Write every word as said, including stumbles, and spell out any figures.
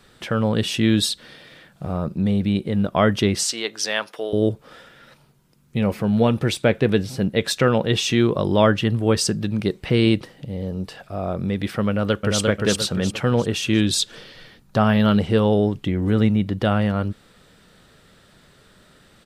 internal issues. Uh, maybe in the R J C example, you know, from one perspective, it's an external issue, a large invoice that didn't get paid, and uh, maybe from another perspective, another some internal issues. Dying on a hill, do you really need to die on?